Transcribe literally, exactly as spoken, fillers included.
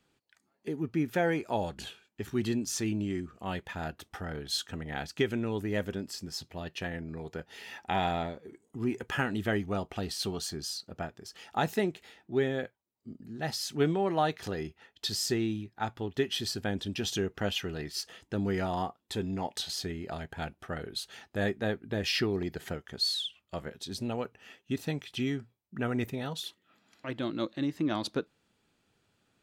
It would be very odd if we didn't see new iPad Pros coming out, given all the evidence in the supply chain and all the uh, re- apparently very well-placed sources about this. I think we're less, we're more likely to see Apple ditch this event and just do a press release than we are to not see iPad Pros. They're, they're, they're surely the focus of it. Isn't that what you think? Do you know anything else? I don't know anything else, but